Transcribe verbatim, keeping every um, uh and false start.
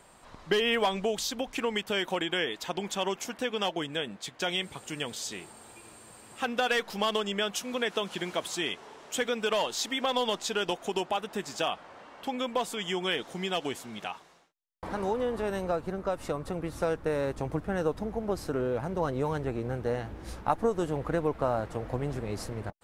매일 왕복 십오 킬로미터의 거리를 자동차로 출퇴근하고 있는 직장인 박준영 씨. 한 달에 구만 원이면 충분했던 기름값이 최근 들어 십이만 원어치를 넣고도 빠듯해지자 통근버스 이용을 고민하고 있습니다. 한 오 년 전인가 기름값이 엄청 비쌀 때 좀 불편해도 통근버스를 한동안 이용한 적이 있는데 앞으로도 좀 그래볼까 좀 고민 중에 있습니다.